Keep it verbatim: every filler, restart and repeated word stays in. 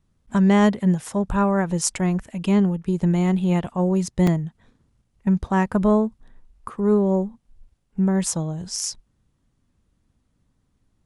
Ahmed, in the full power of his strength, again would be the man he had always been, implacable, cruel, merciless.